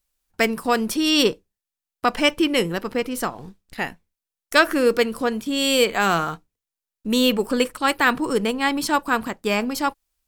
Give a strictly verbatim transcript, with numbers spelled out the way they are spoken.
เป็นคนที่ประเภทที่หนึ่งและประเภทที่สองค่ะก็คือเป็นคนที่เอ่อมีบุคลิกคล้อยตามผู้อื่นได้ง่ายไม่ชอบความขัดแย้งไม่ชอบ